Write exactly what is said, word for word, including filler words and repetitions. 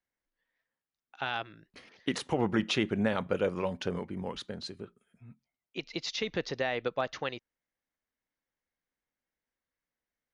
Um, it's probably cheaper now, but over the long term, it will be more expensive. It, it's cheaper today, but by twenty